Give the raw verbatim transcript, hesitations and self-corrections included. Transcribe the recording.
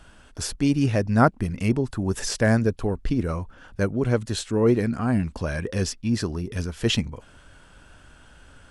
The Speedy had not been able to withstand a torpedo that would have destroyed an ironclad as easily as a fishing boat.